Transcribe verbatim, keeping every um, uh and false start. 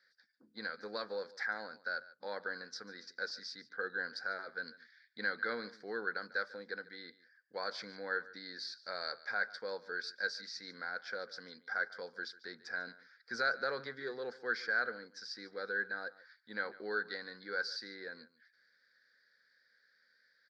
you know, the level of talent that Auburn and some of these S E C programs have. And, you know, going forward, I'm definitely going to be watching more of these uh, Pac twelve versus S E C matchups. I mean, Pac twelve versus Big Ten, because that, that'll give you a little foreshadowing to see whether or not, you know, Oregon and U S C and